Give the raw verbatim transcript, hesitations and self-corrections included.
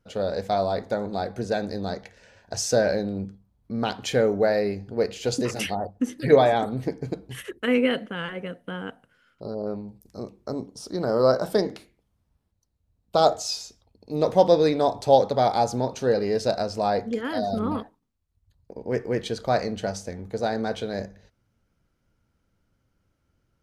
If I like don't like present in like a certain macho way, which just isn't like who I am. I get that. I get that. Um, and, and you know, like I think that's not probably not talked about as much, really, is it? As like, Yeah, it's um, not. which, which is quite interesting because I imagine it.